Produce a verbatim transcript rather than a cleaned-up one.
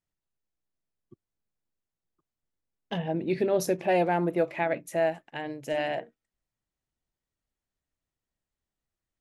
Um, you can also play around with your character and uh,